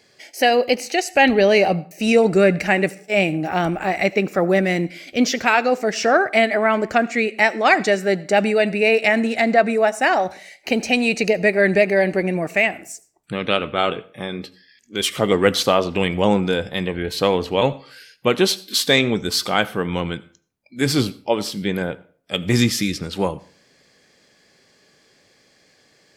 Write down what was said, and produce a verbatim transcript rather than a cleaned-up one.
So it's just been really a feel-good kind of thing, um, I, I think, for women in Chicago for sure, and around the country at large as the W N B A and the N W S L continue to get bigger and bigger and bring in more fans. No doubt about it. And the Chicago Red Stars are doing well in the N W S L as well. But just staying with the Sky for a moment, this has obviously been a, a busy season as well.